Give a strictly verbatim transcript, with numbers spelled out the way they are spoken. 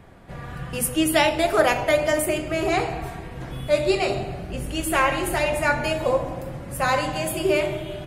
इसकी साइड देखो rectangle shape में है, है कि नहीं? इसकी सारी साइड्स आप देखो सारी कैसी है,